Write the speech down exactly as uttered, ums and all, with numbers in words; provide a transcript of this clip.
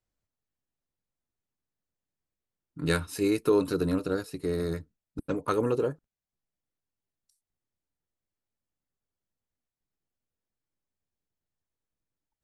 Ya, sí, estuvo entretenido otra vez, así que hagámoslo otra vez.